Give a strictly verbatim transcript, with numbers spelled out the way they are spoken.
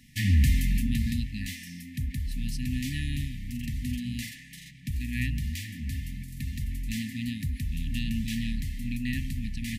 banget lah. Suasananya benar-benar keren, banyak-banyak apa dan banyak kuliner macam-macam.